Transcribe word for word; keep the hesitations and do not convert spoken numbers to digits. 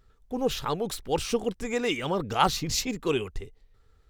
কোনও শামুক স্পর্শ করতে গেলেই আমার গা শিরশির করে ওঠে।